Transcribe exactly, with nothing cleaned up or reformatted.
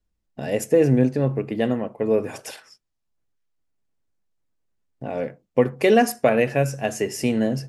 Ah, este es mi último porque ya no me acuerdo de otros. A ver, ¿por qué las parejas asesinas